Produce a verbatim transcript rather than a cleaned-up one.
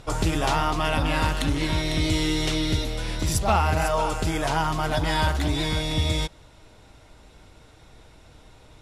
Ti lama la mia clip, ti spara o ti lama la mia clip.